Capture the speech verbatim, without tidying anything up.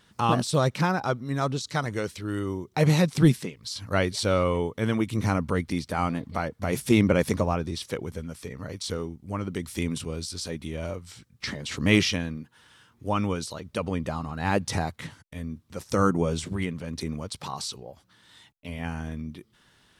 Um, right. So I kind of, I mean, I'll just kind of go through, I've had three themes, right? So, and then we can kind of break these down by, by theme, but I think a lot of these fit within the theme, right? So one of the big themes was this idea of transformation. One was like doubling down on ad tech. And the third was reinventing what's possible. And